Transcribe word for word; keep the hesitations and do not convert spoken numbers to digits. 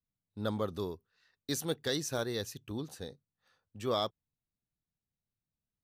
number دو، اس میں کئی سارے ایسے ٹولز ہیں جو آپ